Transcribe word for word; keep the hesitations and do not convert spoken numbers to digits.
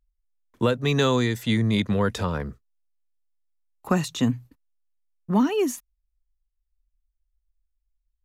Let me know if you need more time. Question. Why is